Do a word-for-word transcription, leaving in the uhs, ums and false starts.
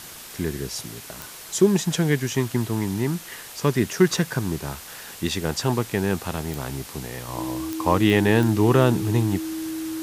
들려드렸습니다. 숨 신청해 주신 김동희님, 서디 출첵합니다. 이 시간 창밖에는 바람이 많이 부네요. 거리에는 노란 은행잎